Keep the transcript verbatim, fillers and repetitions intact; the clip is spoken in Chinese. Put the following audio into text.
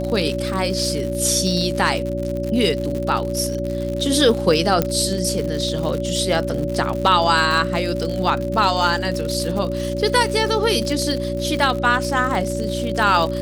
会开始期待阅读报纸，就是回到之前的时候，就是要等早报啊，还有等晚报啊，那种时候就大家都会就是去到巴莎还是去到